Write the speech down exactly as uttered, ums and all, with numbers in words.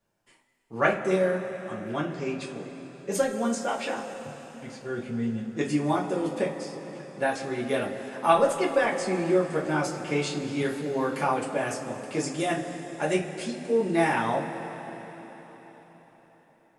Right there on one page for you. It's like one-stop shop. It's very convenient. If you want those picks, that's where you get them. Uh, let's get back to your prognostication here for college basketball. Because again, I think people now